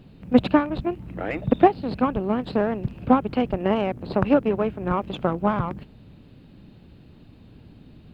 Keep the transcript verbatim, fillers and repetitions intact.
Mister Congressman? Right? The president's gone to lunch, sir, and probably take a nap, so he'll be away from the office for a while.